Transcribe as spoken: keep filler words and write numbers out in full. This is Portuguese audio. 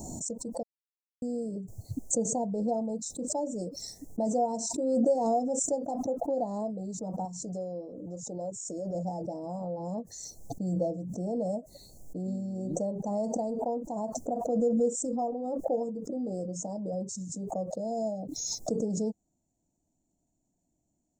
você fica sem saber realmente o que fazer. Mas eu acho que o ideal é você tentar procurar mesmo a parte do, do financeiro, do R H lá, que deve ter, né? E tentar entrar em contato para poder ver se rola um acordo primeiro, sabe? Antes de qualquer... Porque tem gente